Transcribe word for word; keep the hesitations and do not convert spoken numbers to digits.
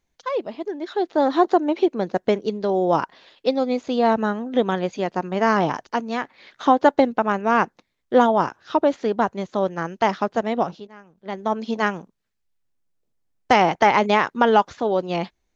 ใช่ประเทศหนึ่งที่เคยเจอถ้าจำไม่ผิดเหมือนจะเป็นอินโดอ่ะอินโดนีเซียมั้งหรือมาเลเซียจำไม่ได้อ่ะอันเนี้ยเขาจะเป็นประมาณว่าเราอ่ะเข้าไปซื้อบัตรในโซนนั้นแต่เขาจะไม่บอกที่นั่งแรนดอมที่นั่งแต่แต่อันเนี้ยมันล็อกโซนไง